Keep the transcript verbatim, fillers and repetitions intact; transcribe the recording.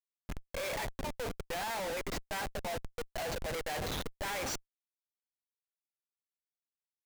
É, aqui em Portugal, eles tratam as habilidades digitais